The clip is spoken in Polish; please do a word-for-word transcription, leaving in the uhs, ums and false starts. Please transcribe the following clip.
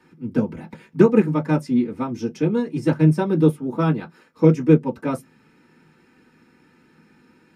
Dobre. Dobrych wakacji Wam życzymy i zachęcamy do słuchania choćby podcastu